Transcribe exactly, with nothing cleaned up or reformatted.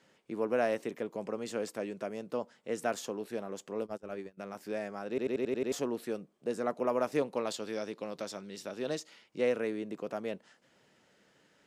y volver a decir que el compromiso de este ayuntamiento es dar solución a los problemas de la vivienda en la ciudad de Madrid, solución desde la colaboración con la sociedad y con otras administraciones, y ahí reivindico también